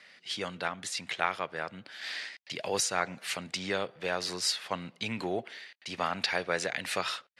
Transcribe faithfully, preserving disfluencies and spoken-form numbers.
hier und da ein bisschen klarer werden. Die Aussagen von dir versus von Ingo, die waren teilweise einfach